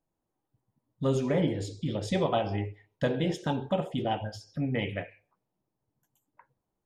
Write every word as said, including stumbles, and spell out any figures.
Les orelles i la seva base també estan perfilades en negre.